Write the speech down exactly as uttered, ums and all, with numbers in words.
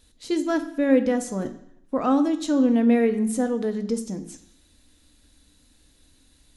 She is left very desolate, for all their children are married and settled at a distance.